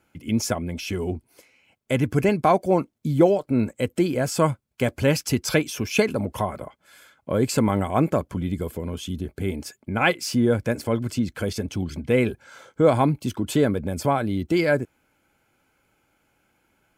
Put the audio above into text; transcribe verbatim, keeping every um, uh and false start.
et indsamlingsshow. Er det på den baggrund i orden, at D R så gav plads til tre socialdemokrater, og ikke så mange andre politikere, for nu at sige det pænt? Nej, siger Dansk Folkepartis Kristian Thulesen Dahl. Hør ham diskutere med den ansvarlige D R.